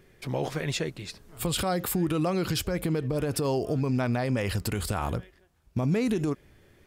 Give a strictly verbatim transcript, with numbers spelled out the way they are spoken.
vermogen voor N E C kiest. Van Schaik voerde lange gesprekken met Barretto om hem naar Nijmegen terug te halen. Maar mede door